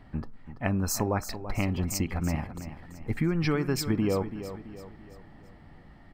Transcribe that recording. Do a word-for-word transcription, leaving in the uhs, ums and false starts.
and the select tangency command. If you enjoy this video,